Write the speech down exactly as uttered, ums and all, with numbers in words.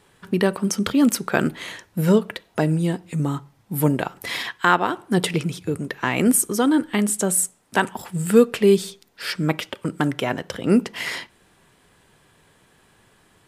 wieder konzentrieren zu können, wirkt bei mir immer Wunder. Aber natürlich nicht irgendeins, sondern eins, das dann auch wirklich schmeckt und man gerne trinkt.